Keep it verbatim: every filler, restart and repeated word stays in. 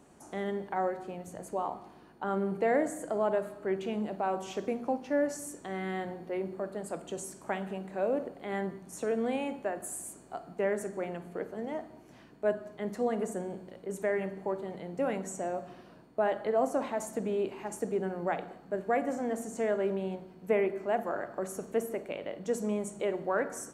and our teams as well. Um, there's a lot of preaching about shipping cultures and the importance of just cranking code, and certainly that's, uh, there's a grain of truth in it, but, and tooling is, an, is very important in doing so, but it also has to be, has to be done right. But right doesn't necessarily mean very clever or sophisticated. It just means it works